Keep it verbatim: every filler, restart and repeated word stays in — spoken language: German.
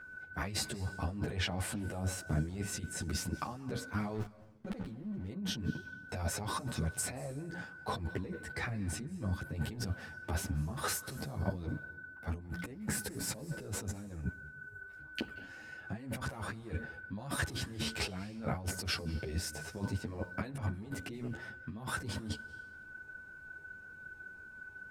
Weißt du, andere schaffen das, bei mir sieht es ein bisschen anders aus. Da beginnen Menschen, da Sachen zu erzählen, komplett keinen Sinn macht. Denke ich immer so, was machst du da? Oder warum denkst du, sollte das so sein? Einfach auch hier, mach dich nicht kleiner, als du schon bist. Das wollte ich dir mal einfach mitgeben, mach dich nicht